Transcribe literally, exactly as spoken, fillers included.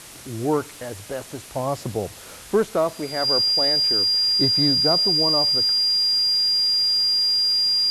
work as best as possible. First off, we have our planter. If you got the one off the